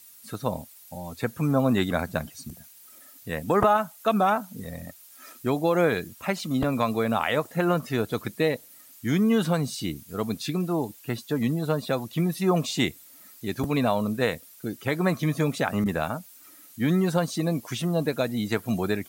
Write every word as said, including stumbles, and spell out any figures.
있어서 어, 제품명은 얘기를 하지 않겠습니다. 예, 뭘 봐? 깜봐? 예. 요거를 팔십이 년 광고에는 아역 탤런트였죠. 그때 윤유선 씨, 여러분 지금도 계시죠? 윤유선 씨하고 김수용 씨, 예, 두 분이 나오는데 그 개그맨 김수용 씨 아닙니다. 윤유선 씨는 구십 년대까지 이 제품 모델을